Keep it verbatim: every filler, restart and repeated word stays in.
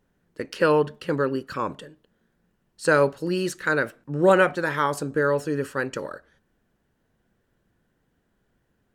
that killed Kimberly Compton. So police kind of run up to the house and barrel through the front door.